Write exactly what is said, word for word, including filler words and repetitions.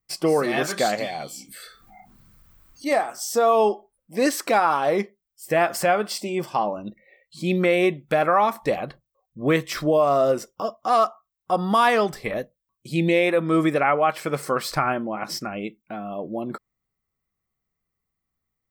story Savage this guy Steve. has. Yeah, so this guy, Sa- Savage Steve Holland, he made Better Off Dead, which was a, a, a mild hit. He made a movie that I watched for the first time last night, uh, one